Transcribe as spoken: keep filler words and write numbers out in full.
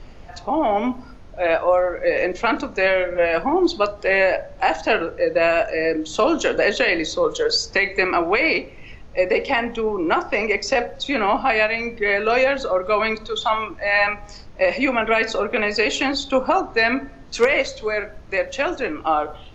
at home uh, or uh, in front of their uh, homes, but uh, after the um, soldier, the Israeli soldiers take them away, uh, they can't do nothing except, you know, hiring uh, lawyers or going to some um, uh, human rights organizations to help them trace where their children are.